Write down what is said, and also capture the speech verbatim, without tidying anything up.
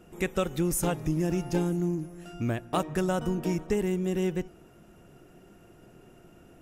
कि तुर जू साडियां रीझां नूं मैं अग ला दूंगी तेरे मेरे विच।